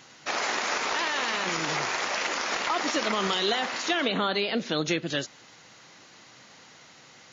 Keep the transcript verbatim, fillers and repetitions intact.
And opposite them on my left, Jeremy Hardy and Phil Jupiters.